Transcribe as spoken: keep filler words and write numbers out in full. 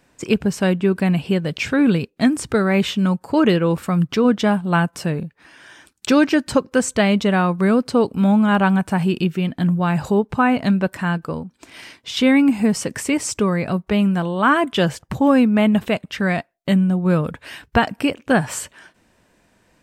This episode, you're going to hear the truly inspirational kōrero from Georgia Latu. Georgia took the stage at our Real Talk Mō Ngā Rangatahi event in Waihopai in Chicago, sharing her success story of being the largest poi manufacturer in the world. But get this,